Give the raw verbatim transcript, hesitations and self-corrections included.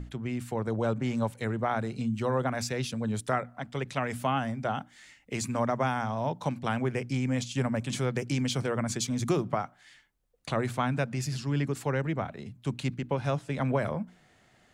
to be for the well-being of everybody in your organization. When you start actually clarifying that it's not about complying with the image, you know, making sure that the image of the organization is good, but clarifying that this is really good for everybody to keep people healthy and well.